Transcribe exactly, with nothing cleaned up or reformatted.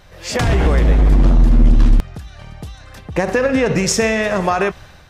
शायद कोई नहीं। कहते ना जी हदीसें हमारे